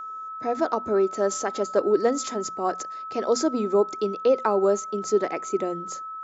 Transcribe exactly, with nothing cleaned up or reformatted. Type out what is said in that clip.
Private operators such as the Woodlands Transport can also be roped in eight hours into the accident.